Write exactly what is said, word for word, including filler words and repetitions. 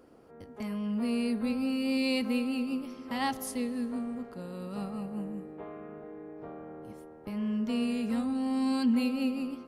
Then we really have to go. You've been the only